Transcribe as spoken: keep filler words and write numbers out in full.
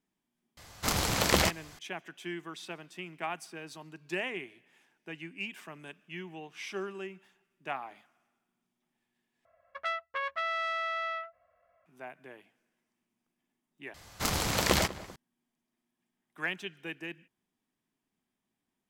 And in chapter two, verse seventeen, God says, on the day that you eat from it, you will surely die. That day. Yeah. Granted, they did